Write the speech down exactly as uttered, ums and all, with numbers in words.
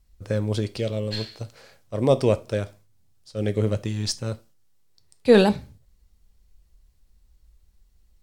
teen musiikkialalla, mutta varmaan tuottaja. Se on niin kuin hyvä tiivistää. Kyllä.